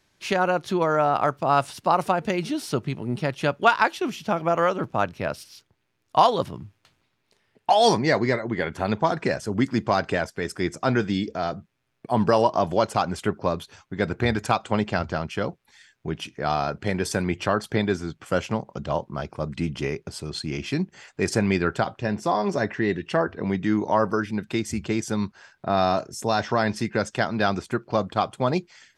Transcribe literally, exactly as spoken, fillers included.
Shout out to our uh, our uh, Spotify pages so people can catch up. Well, actually, we should talk about our other podcasts. All of them. All of them. Yeah, we got we got a ton of podcasts. A weekly podcast, basically. It's under the uh, umbrella of What's Hot in the Strip Clubs. We got the Panda Top twenty Countdown Show, which uh, Pandas send me charts. Pandas is a professional adult nightclub D J association. They send me their top ten songs. I create a chart, and we do our version of Casey Kasem uh, slash Ryan Seacrest counting down the strip club top twenty.